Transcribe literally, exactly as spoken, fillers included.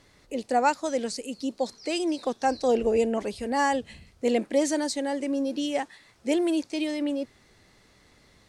El trabajo de los equipos técnicos, tanto del gobierno regional, de la Empresa Nacional de Minería, del Ministerio de Minería,